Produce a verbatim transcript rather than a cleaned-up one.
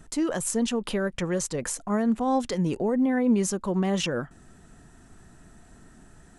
Two essential characteristics are involved in the ordinary musical measure.